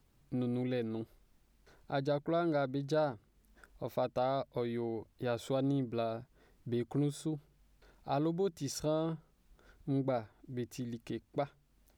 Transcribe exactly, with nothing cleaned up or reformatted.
nunulenu. Aja keluarga beja ofata oyo yasuani bla beklusu alobo tisra ngba betilikekpa